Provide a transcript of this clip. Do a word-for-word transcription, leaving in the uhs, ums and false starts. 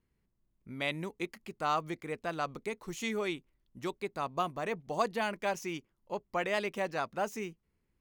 ਮੈਨੂੰ ਇੱਕ ਕਿਤਾਬ ਵਿਕਰੇਤਾ ਲੱਭ ਕੇ ਖੁਸ਼ੀ ਹੋਈ ਜੋ ਕਿਤਾਬਾਂ ਬਾਰੇ ਬਹੁਤ ਜਾਣਕਾਰ ਸੀ। ਉਹ ਪੜ੍ਹਿਆ ਲਿਖਿਆ ਜਾਪਦਾ ਸੀ।